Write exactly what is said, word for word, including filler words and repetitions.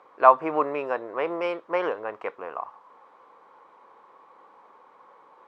แล้วพี่วุ้นมีเงินไม่ไม่ไม่เหลือเงินเก็บเลยเหรอ